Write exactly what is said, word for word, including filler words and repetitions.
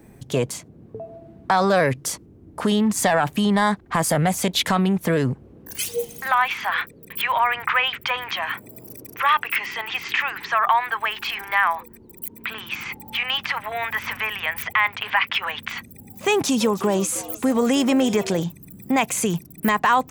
It. Alert. Queen Seraphina has a message coming through. Lysa, you are in grave danger. Brabicus and his troops are on the way to you now. Please, you need to warn the civilians and evacuate. Thank you, Your Grace. We will leave immediately. Nexi, map out